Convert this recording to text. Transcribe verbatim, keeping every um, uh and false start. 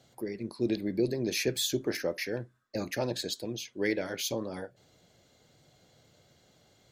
The upgrade included rebuilding the ship's superstructure, electronic systems, radar, sonar,